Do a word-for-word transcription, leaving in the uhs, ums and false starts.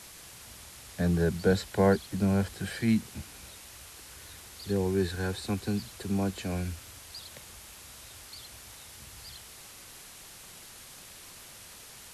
And the best part, you don't have to feed. They always have something to munch on.